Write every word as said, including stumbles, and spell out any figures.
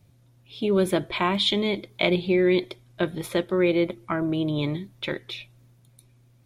He was a passionate adherent of the separated Armenian Church.